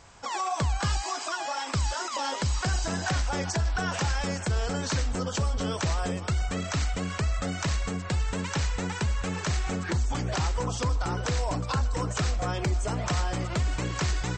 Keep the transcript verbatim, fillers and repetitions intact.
说大过，阿哥张牌，你张牌。